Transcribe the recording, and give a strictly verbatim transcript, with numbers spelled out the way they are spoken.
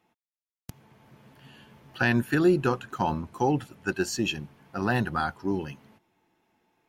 Planphilly dot com called the decision a "landmark ruling".